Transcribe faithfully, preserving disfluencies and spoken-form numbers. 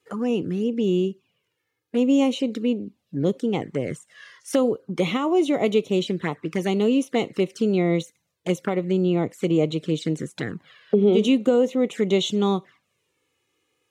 oh, wait, maybe, maybe I should be looking at this. So how was your education path? Because I know you spent fifteen years as part of the New York City education system. Mm-hmm. Did you go through a traditional